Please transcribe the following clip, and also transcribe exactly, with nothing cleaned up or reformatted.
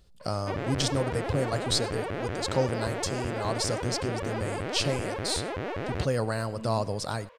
Um, we just know that they play, like you said, with this COVID nineteen and all this stuff, this gives them a chance to play around with all those ideas.